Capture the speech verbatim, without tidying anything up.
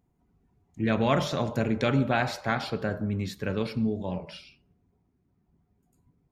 Llavors el territori va estar sota administradors mogols.